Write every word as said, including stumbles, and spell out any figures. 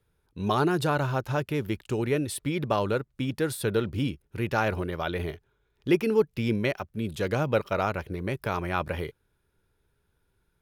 مانا جا رہا تھا کہ Victorian speed bowler Peter Suddle بھی ریٹائر ہونے والے ہیں، لیکن وہ ٹیم میں اپنی جگہ برقرار رکھنے میں کامیاب رہے۔